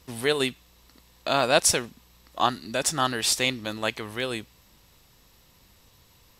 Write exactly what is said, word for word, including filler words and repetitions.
really uh, that's a un, that's an understatement. Like a really